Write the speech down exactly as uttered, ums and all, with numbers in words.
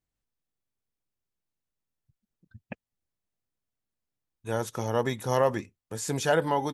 جهاز كهربي كهربي بس مش عارف موجود